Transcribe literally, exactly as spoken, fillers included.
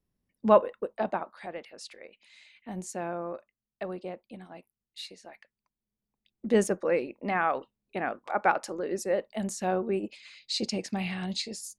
what about credit history. And so we get, you know, like, she's like visibly now, you know, about to lose it. And so we, she takes my hand and she's